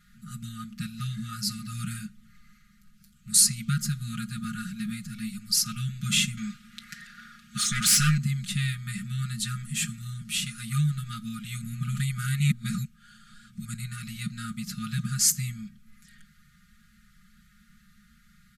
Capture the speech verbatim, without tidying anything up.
ابا عبدالله و عزادار مصیبت وارده بر اهل بیت علیهم السلام باشیم و خرسندیم که مهمان جمع شما شیعیان و موالی و مملوری معنی به مؤمنین علی ابن ابی طالب هستیم.